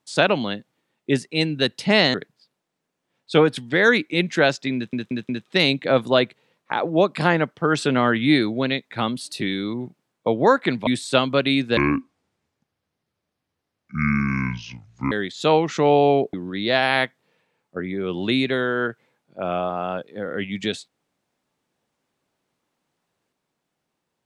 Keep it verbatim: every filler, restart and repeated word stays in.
settlement is in the tens. So it's very interesting to, to, to think of like, how, what kind of person are you when it comes to a work environment? You somebody that is very social, you react, are you a leader? Uh, are you just